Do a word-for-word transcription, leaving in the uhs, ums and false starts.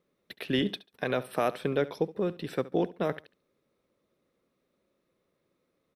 Mitglied einer Pfadfindergruppe, die verbotene Aktivitäten